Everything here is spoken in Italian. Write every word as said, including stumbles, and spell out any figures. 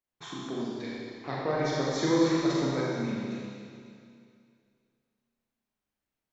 sul ponte, acquari spaziosi a scompartimenti.